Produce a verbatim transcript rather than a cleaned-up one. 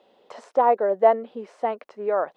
to stagger, then he sank to the earth.